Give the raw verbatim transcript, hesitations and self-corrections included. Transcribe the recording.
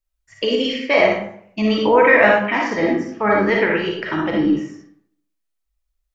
eighty-fifth in the order of precedence for livery companies.